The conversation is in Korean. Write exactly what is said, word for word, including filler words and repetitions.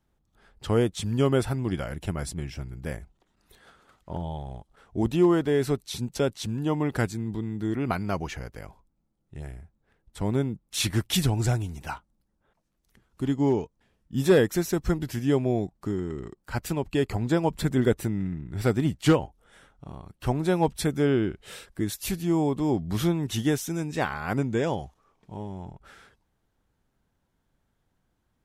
저의 집념의 산물이다 이렇게 말씀해 주셨는데 어, 오디오에 대해서 진짜 집념을 가진 분들을 만나보셔야 돼요. 예, 저는 지극히 정상인이다. 그리고 이제 엑스에스에프엠도 드디어 뭐 그 같은 업계의 경쟁업체들 같은 회사들이 있죠. 어, 경쟁업체들 그 스튜디오도 무슨 기계 쓰는지 아는데요. 어,